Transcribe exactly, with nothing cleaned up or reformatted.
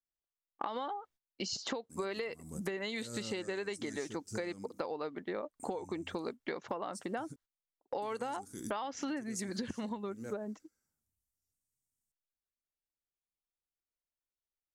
Ama iş çok böyle deney üstü şeylere de geliyor. Çok garip da olabiliyor. Korkunç olabiliyor falan filan. Orada rahatsız edici bir durum olurdu bence.